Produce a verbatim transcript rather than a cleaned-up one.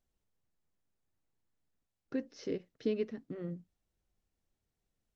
그치. 비행기 타, 음.